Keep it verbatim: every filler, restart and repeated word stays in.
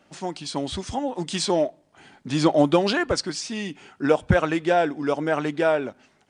enfants qui sont en souffrance ou qui sont, disons, en danger, parce que si leur père légal ou leur mère légale